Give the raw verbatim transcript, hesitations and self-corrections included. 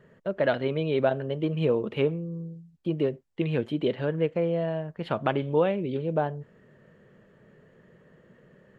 Ở cái đó thì mình nghĩ bạn nên tìm hiểu thêm, tìm hiểu, tìm hiểu chi tiết hơn về cái ờ, cái shop bạn định mua ấy. Ví dụ như bạn